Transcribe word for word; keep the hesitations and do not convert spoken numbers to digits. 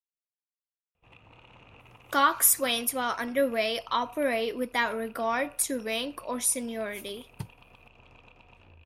Coxswains while underway operate without regard to rank or seniority.